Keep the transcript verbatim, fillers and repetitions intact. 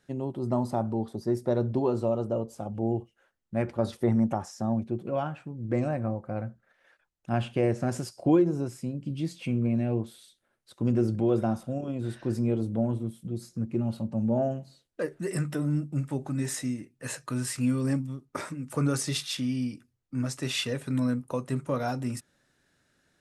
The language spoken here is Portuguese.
minutos dá um sabor, se você espera duas horas dá outro sabor, né? Por causa de fermentação e tudo. Eu acho bem legal, cara. Acho que é- são essas coisas assim que distinguem, né? Os, as comidas boas das ruins, os cozinheiros bons dos, dos que não são tão bons. É, entrando um pouco nesse, essa coisa assim, eu lembro quando eu assisti MasterChef, eu não lembro qual temporada em